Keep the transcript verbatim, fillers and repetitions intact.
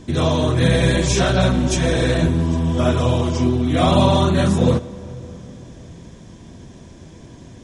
دانشدم چه بلاجویان خود